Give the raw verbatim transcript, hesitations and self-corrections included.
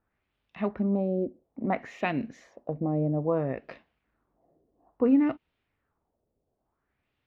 helping me make sense of my inner work. But you know,